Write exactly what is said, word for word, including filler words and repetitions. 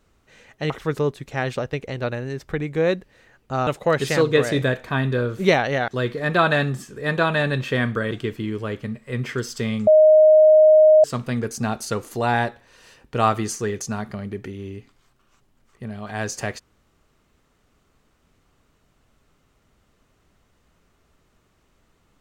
Anything for it's a little too casual, I think End on End is pretty good. Uh, of course, it Chambray. Still gets you that kind of yeah, yeah. Like End on End, End on End, and Chambray give you like an interesting something that's not so flat, but obviously it's not going to be, you know, as text.